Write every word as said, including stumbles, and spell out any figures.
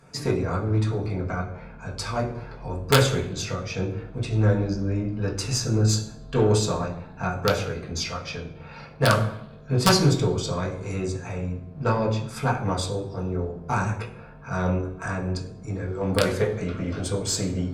In this video I'm going to be talking about a type of breast reconstruction which is known as the latissimus dorsi uh, breast reconstruction. Now, latissimus dorsi is a large flat muscle on your back, um, and you know, on very fit people you can sort of see the